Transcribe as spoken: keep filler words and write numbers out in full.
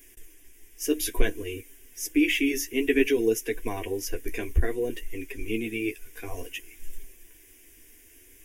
Subsequently, species individualistic models have become prevalent in community ecology.